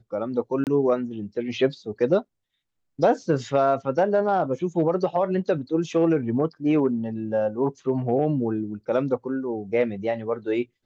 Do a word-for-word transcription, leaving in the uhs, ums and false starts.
الكلام ده كله، وانزل انترنشيبس وكده. بس ف... فده اللي انا بشوفه برضو، حوار اللي انت بتقول شغل الريموتلي، وان الورك فروم هوم والكلام ده كله جامد يعني برضو ايه.